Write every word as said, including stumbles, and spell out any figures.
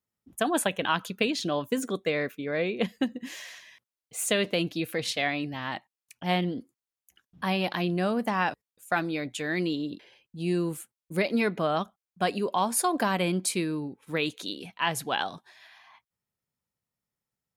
it's almost like an occupational physical therapy, right? So thank you for sharing that. And I I know that from your journey, you've written your book, but you also got into Reiki as well.